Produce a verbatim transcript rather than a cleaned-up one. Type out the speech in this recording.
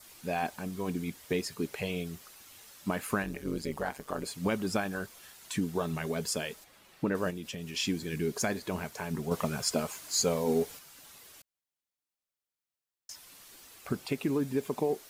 that I'm going to be basically paying my friend who is a graphic artist and web designer to run my website. Whenever I need changes, she was going to do it because I just don't have time to work on that stuff. So particularly difficult